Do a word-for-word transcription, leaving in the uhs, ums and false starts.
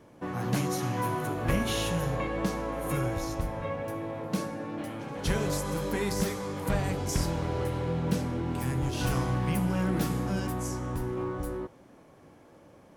I need some information first. Just the basic facts. Can you show me where it hurts?